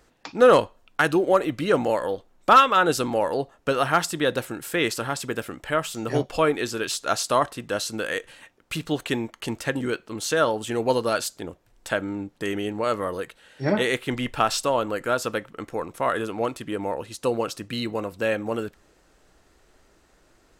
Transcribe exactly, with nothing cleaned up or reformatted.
No, no, I don't want to be immortal. Batman is immortal, but there has to be a different face. There has to be a different person. The yeah. whole point is that it's I started this and that it, people can continue it themselves. You know, whether that's you know Tim, Damien, whatever. Like yeah. it, it can be passed on. Like that's a big important part. He doesn't want to be immortal. He still wants to be one of them. One of the